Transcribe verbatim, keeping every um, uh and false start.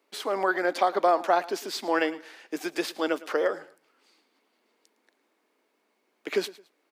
This one we're going to talk about in practice this morning is the discipline of prayer. Because